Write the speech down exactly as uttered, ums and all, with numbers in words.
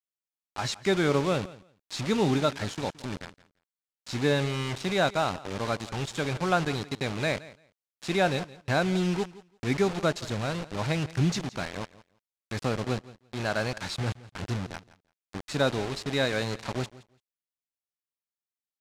아쉽게도 여러분, 지금은 우리가 갈 수가 없습니다. 지금 시리아가 여러가지 정치적인 혼란 등이 있기 때문에 시리아는 대한민국 외교부가 지정한 여행 금지 국가예요. 그래서 여러분, 이 나라는 가시면 안 됩니다. 혹시라도 시리아 여행을 가고 싶